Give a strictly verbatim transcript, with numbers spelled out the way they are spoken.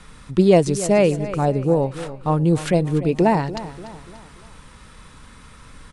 "Be as you say," replied the wolf. "Our new friend will be glad."